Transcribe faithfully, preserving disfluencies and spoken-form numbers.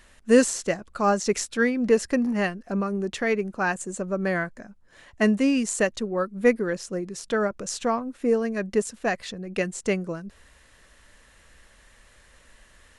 This step caused extreme discontent among the trading classes of America, and these set to work vigorously to stir up a strong feeling of disaffection against England.